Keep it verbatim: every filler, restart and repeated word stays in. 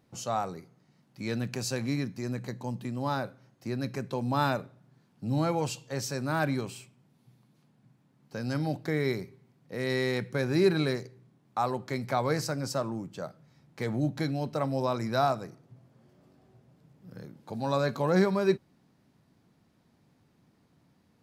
sale. Tiene que seguir, tiene que continuar, tiene que tomar nuevos escenarios. Tenemos que eh, pedirle a los que encabezan esa lucha que busquen otras modalidades, eh, como la del Colegio Médico.